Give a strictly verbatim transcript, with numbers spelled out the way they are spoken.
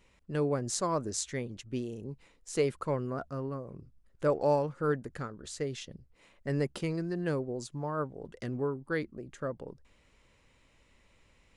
No one saw the strange being, save Connla alone, though all heard the conversation, and the king and the nobles marveled and were greatly troubled.